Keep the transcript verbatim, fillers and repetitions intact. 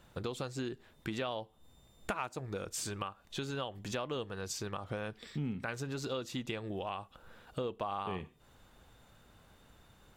都算是比较大众的尺码，就是那种比较热门的尺码，可能男生就是 二七点五 啊、二八啊。